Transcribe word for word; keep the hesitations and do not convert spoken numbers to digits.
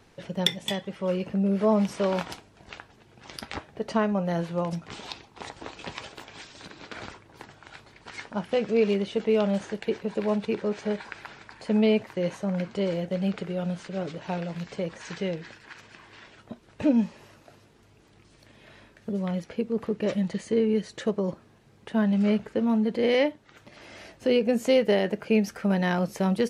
for them to set before you can move on, so the time on there is wrong. I think really they should be honest. If, if they want people to to make this on the day, they need to be honest about how long it takes to do. Otherwise people could get into serious trouble trying to make them on the day. So you can see there the cream's coming out, so I'm just